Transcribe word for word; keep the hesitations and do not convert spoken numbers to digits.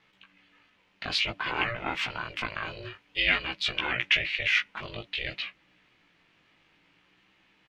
Das Lokal war von Anfang an eher national-tschechisch konnotiert.